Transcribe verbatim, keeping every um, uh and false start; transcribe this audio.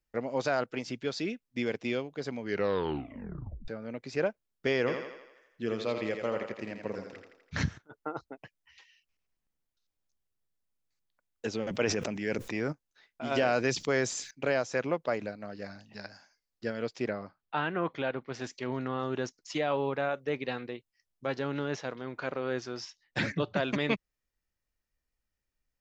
Pero, o sea, al principio sí, divertido que se moviera de donde uno quisiera, pero yo los abría para ver qué tenían por dentro. Eso me parecía tan divertido. Y ah, ya después rehacerlo, paila, no, ya, ya, ya me los tiraba. Ah, no, claro, pues es que uno a duras, si ahora de grande vaya uno a desarme un carro de esos totalmente